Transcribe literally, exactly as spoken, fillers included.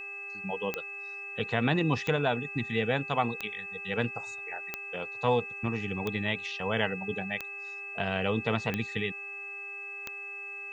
الموضوع ده. كمان المشكله اللي قابلتني في اليابان، طبعا اليابان تحفه يعني، التطور التكنولوجي اللي موجود هناك، الشوارع اللي موجوده هناك. آه لو انت مثلا ليك في